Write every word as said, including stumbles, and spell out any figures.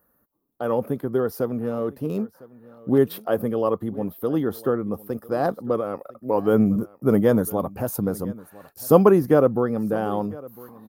I don't think they're a seventeen and oh team, which I think a lot of people in Philly are starting to think that. But, uh, well, then then again, there's a lot of pessimism. Somebody's got to bring them down.